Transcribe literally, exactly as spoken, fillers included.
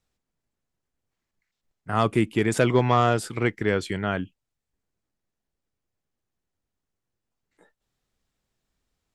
Ah, ok, quieres algo más recreacional.